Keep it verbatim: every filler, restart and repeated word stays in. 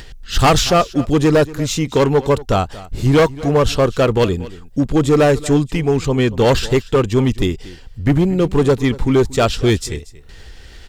শার্শা উপজেলা কৃষি কর্মকর্তা হীরক কুমার সরকার বলেন, উপজেলায় চলতি মৌসুমে দশ হেক্টর জমিতে বিভিন্ন প্রজাতির ফুলের চাষ হয়েছে।